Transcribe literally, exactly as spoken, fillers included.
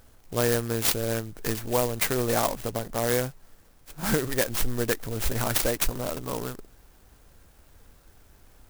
Liam is um, is well and truly out of the bank barrier. We're getting some ridiculously high stakes on that at the moment.